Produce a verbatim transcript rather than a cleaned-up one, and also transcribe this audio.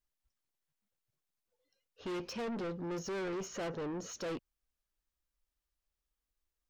He attended Missouri Southern State